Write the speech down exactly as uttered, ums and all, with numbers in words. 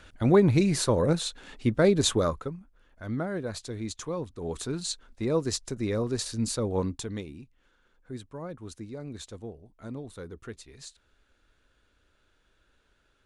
And when he saw us, he bade us welcome, and married us to his twelve daughters, the eldest to the eldest, and so on to me, whose bride was the youngest of all, and also the prettiest.